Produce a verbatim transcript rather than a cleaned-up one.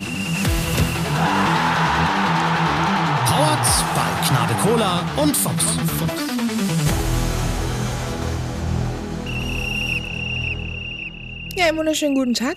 Powered bei Knabe Cola und Fox. Ja, einen wunderschönen guten Tag.